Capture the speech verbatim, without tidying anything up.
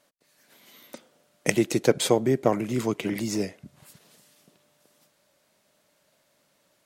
Elle était absorbée par le livre qu'elle lisait.